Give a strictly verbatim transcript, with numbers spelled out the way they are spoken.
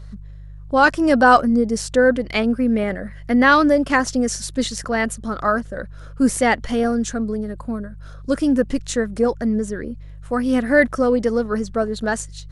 walking about in a disturbed and angry manner, and now and then casting a suspicious glance upon Arthur, who sat pale and trembling in a corner, looking the picture of guilt and misery, for he had heard Chloe deliver his brother's message,